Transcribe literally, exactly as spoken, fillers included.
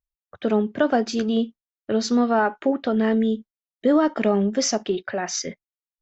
którą prowadzili, rozmowa półtonami, była grą wysokiej klasy.